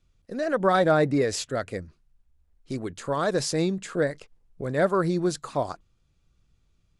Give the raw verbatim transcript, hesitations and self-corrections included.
And then a bright idea struck him. He would try the same trick whenever he was caught.